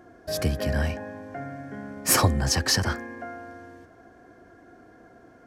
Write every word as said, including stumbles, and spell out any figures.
生きていけない、そんな弱者だ。